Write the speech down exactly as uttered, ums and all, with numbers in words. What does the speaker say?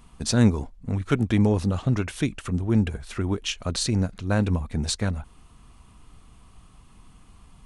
its angle, and we couldn't be more than a hundred feet from the window through which I'd seen that landmark in the scanner.